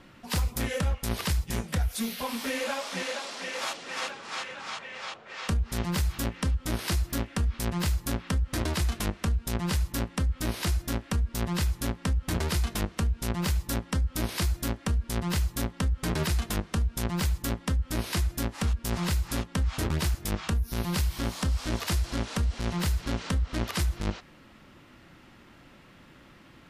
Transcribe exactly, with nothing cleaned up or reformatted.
Pump it up, you got to pump it up, it up, it up, it up.